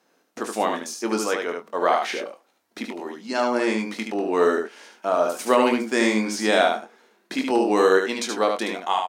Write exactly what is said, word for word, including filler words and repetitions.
performance. It was like a, a rock show. People were yelling. People were uh, throwing things. Yeah. People were interrupting